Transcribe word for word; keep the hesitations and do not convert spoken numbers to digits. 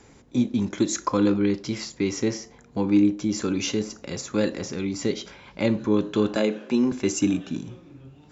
IT includes collaborative spaces mobility solutions as well as A research and prototyping facility